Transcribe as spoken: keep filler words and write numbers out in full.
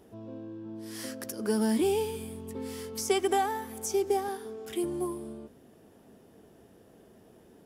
Кто говорит, всегда тебя приму.